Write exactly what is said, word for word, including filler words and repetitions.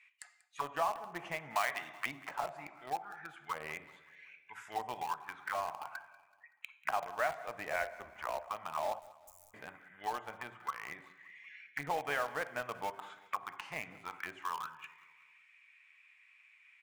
So Jotham became mighty because he ordered his ways before the Lord his God. Now the rest of the acts of Jotham and all and wars in his ways, behold, they are written in the books of the kings of Israel and Judah.